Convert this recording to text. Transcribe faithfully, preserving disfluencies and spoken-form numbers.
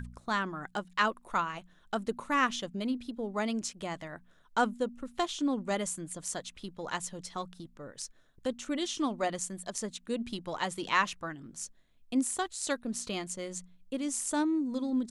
clamor, of outcry, of the crash of many people running together, of the professional reticence of such people as hotel keepers, the traditional reticence of such good people as the Ashburnhams. In such circumstances, it is some little